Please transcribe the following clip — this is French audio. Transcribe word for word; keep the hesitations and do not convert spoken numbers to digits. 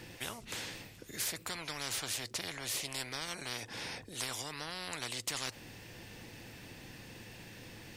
Bien. C'est comme dans la société, le cinéma, les, les romans, la littérature.